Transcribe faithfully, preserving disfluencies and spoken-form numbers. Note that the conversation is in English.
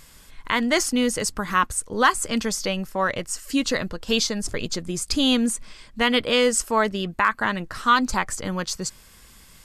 And this news is perhaps less interesting for its future implications for each of these teams than it is for the background and context in which this